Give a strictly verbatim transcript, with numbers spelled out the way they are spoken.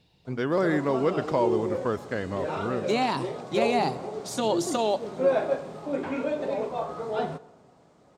They really didn't know what to call it when it first came out. For real. Yeah, yeah, yeah. So, so.